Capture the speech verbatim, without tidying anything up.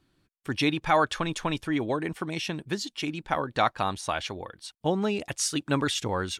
For J D Power twenty twenty-three award information, visit j d power dot com slash awards. Only at Sleep Number stores